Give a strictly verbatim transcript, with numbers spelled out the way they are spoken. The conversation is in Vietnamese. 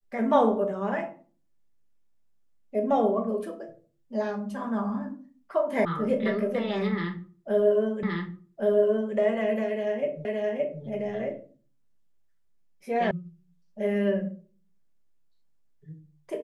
cái màu của nó ấy, cái màu của cấu trúc ấy, làm cho nó không thể thực hiện được cái việc này. Ừ, ừ, đấy đấy đấy đấy đấy đấy đấy đấy chưa? Ừ. Thế